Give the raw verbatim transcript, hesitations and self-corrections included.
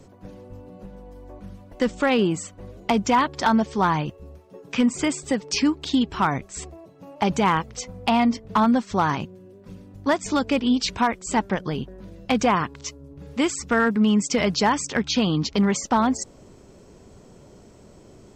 The phrase, adapt on the fly, consists of two key parts, adapt and on the fly. Let's look at each part separately. Adapt. This verb means to adjust or change in response